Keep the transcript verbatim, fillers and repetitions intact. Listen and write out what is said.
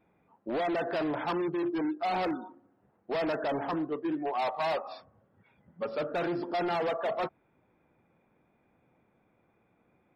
ولك الحمد بالأهل ولك الحمد بالمعافاة بسطت رزقنا وكفت